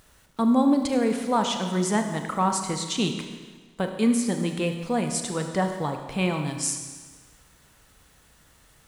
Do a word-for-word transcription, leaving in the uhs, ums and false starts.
A momentary flush of resentment crossed his cheek, but instantly gave place to a death-like paleness.